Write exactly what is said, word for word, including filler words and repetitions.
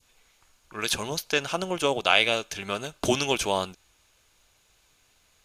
원래 젊었을 때는 하는 걸 좋아하고 나이가 들면은 보는 걸 좋아하는데